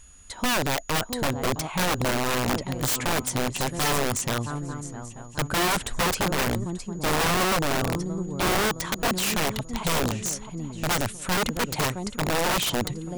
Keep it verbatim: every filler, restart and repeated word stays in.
Told I ought to have been terribly alarmed at the straits in which I found myself. A girl of twenty-one, alone in the world, in a tubbed short of penniless, without a friend to protect, a relation to